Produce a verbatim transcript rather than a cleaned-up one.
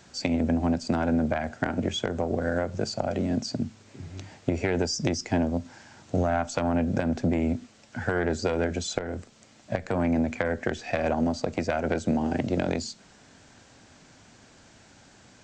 So even when it's not in the background, you're sort of aware of this audience, and you hear this, these kind of laughs. I wanted them to be heard as though they're just sort of echoing in the character's head, almost like he's out of his mind, you know, these